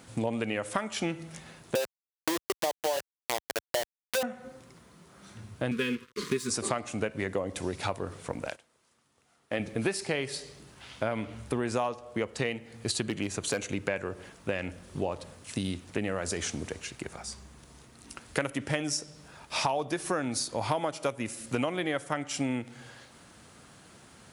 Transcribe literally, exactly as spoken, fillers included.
nonlinear function. And then this is a function that we are going to recover from that. And in this case, um, the result we obtain is typically substantially better than what the linearization would actually give us. Kind of depends how different or how much does the, the nonlinear function